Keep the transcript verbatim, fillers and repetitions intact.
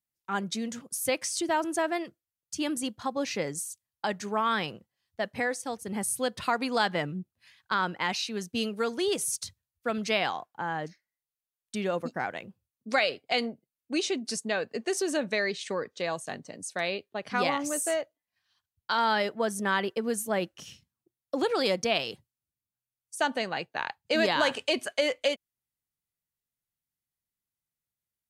on June sixth, two thousand seven, T M Z publishes a drawing that Paris Hilton has slipped Harvey Levin um, as she was being released from jail uh, due to overcrowding. Right. And we should just note that this was a very short jail sentence, right? Like, how yes. long was it? Uh, it was not. It was like literally a day. Something like that. It was yeah. like it's it, it